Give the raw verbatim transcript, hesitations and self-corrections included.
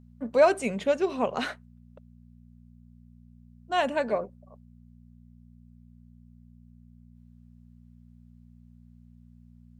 不要警车就好了。那也太搞笑。